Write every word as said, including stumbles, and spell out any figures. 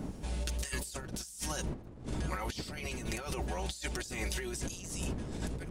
But then it started to flip. When I was training in the other world, Super Saiyan three was easy. But